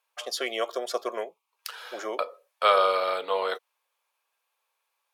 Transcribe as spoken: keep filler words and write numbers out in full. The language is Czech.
něco jiného k tomu Saturnu? Můžu? Uh, uh, no, jak